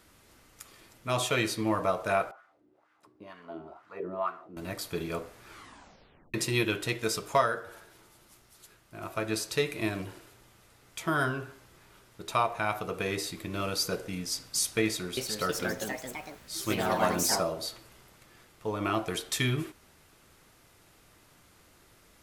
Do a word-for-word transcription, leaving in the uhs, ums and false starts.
And I'll show you some more about that in, uh, later on in the next video. Continue to take this apart. Now if I just take and turn the top half of the base, you can notice that these spacers, spacers start, start to, to start to swing out by themselves. Pull them out, there's two.